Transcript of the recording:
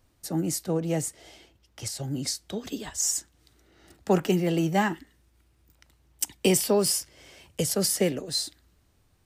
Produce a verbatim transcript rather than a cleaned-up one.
Son historias que son historias. Porque en realidad esos, esos celos